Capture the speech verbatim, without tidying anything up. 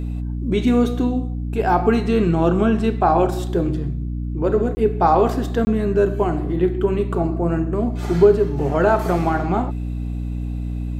बीजी वस्तु कि आपणी जे नॉर्मल जे पावर सिस्टम है बराबर, ए पावर सिस्टम अंदर पण इलेक्ट्रॉनिक कॉम्पोनन्टनो खूब ज बहोळा प्रमाण में